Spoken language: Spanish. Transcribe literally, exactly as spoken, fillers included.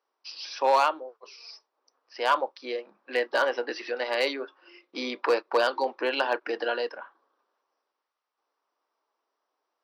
soamos, seamos quien les dan esas decisiones a ellos y pues puedan cumplirlas al pie de la letra.